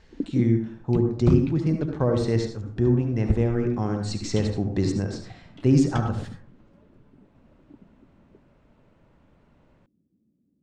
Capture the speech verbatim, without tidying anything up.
you who are deep within the process of building their very own successful business. These are the